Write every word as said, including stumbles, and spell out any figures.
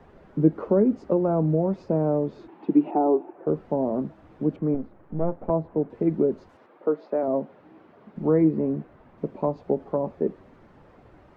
The crates allow more sows to be housed per farm, which means more possible piglets per sow, raising the possible profit.